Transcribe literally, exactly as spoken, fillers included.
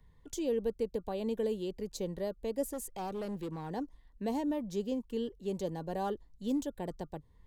நூற்றி எழுபத்தெட்டு பயணிகளை ஏற்றிச் சென்ற பெகசஸ் ஏர்லைன் விமானம் மெஹமெட் ஜிகின்கில் என்ற நபரால் இன்று கடத்தப்பட்டது.